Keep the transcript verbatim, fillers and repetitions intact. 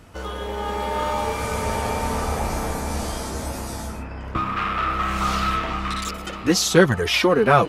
This servitor shorted out.